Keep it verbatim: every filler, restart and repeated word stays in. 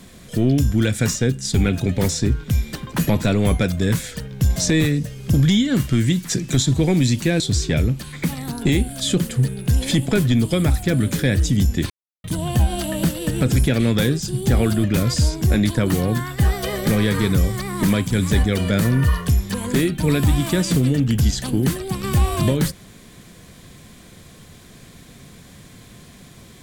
Pro, boule à facettes, semelle compensée, pantalon à pattes def. C'est oublier un peu vite que ce courant musical social et, surtout, fit preuve d'une remarquable créativité. Patrick Hernandez, Carol Douglas, Anita Ward, Gloria Gaynor et Michael Zager Band, et pour la dédicace au monde du disco, Boys